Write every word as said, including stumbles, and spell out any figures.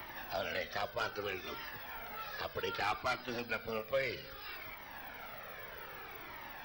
அவர்களை காப்பாற்ற வேண்டும். அப்படி காப்பாற்றுகின்ற பொறுப்பை